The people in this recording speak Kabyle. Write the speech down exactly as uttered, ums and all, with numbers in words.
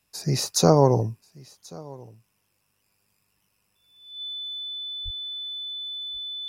Itett aɣrum.